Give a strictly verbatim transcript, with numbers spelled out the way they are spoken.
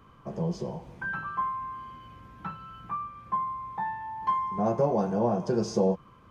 どうぞ。拿到碗的话，这个手